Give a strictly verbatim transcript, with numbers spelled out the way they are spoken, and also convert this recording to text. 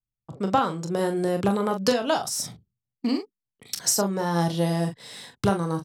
med band, men bland annat Dölös. Mm. Som är bland annat